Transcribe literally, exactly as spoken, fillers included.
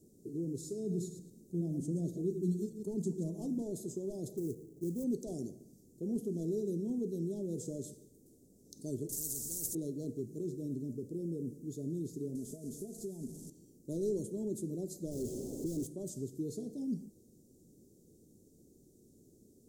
Domas sēdes, kurā mums šo vēstuli, viņi konceptuāli atbalsta šo vēstuli, jo doma tāda, ka mums tomēr lieliem novadiem jāvēršās, kā jūs redzat vēstulē, gan pie prezidenta, gan pie premjeru, visām ministrijām un saimnes frakcijām, lai lielos novadus ir atstājuši vienas pašas bez pilsētām,